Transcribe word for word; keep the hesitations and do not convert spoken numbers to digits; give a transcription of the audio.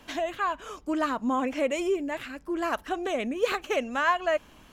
ใช่ค่ะกุหลาบมอญเคยได้ยินนะคะกุหลาบเขมรนี่อยากเห็นมากเลย